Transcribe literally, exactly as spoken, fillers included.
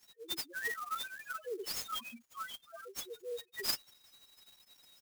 It was very hard. I know there were so many funny jokes with it.